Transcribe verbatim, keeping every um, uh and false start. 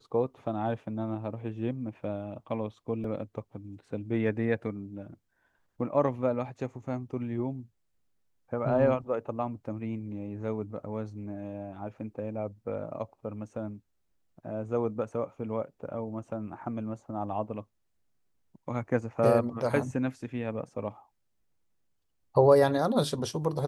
تاسكات، فانا عارف ان انا هروح الجيم، فخلاص كل بقى الطاقة السلبية ديت وال... والقرف بقى الواحد شافه فاهم طول اليوم، فيبقى مم. يقعد بقى يطلعه من التمرين، يزود بقى وزن، آه، عارف انت، يلعب آه، اكتر مثلا، آه، زود بقى سواء في الوقت او مثلا احمل مثلا على عضلة، وهكذا، جامد ده. فبحس نفسي فيها بقى صراحة. هو يعني انا ش- بشوف برضه